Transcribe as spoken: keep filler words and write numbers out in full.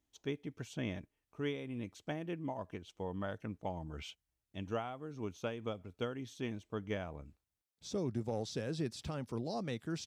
fifty percent, creating expanded markets for American farmers, and drivers would save up to thirty cents per gallon. So Duvall says it's time for lawmakers